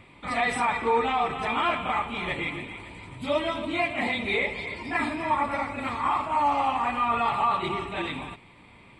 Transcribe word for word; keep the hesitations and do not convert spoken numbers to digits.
ऐसा टोला और जमात बाकी रहेगी जो लोग ये कहेंगे नहनु अदरकना आबाअना अला हादिहिल कलिमा,